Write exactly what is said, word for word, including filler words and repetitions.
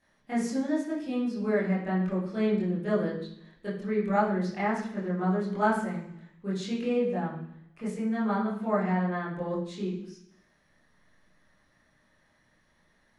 As soon as the king's word had been proclaimed in the village, the three brothers asked for their mother's blessing, which she gave them, kissing them on the forehead and on both cheeks.